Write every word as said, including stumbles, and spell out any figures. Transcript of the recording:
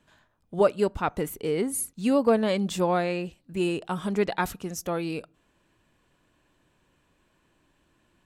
what your purpose is, you're going to enjoy the one hundred African Story